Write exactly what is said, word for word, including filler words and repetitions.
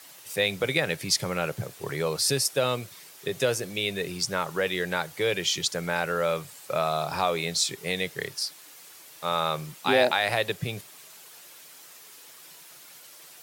thing. But again, if he's coming out of Pep Guardiola's system, it doesn't mean that he's not ready or not good. It's just a matter of uh, how he in- integrates. Um, yeah. I, I had to ping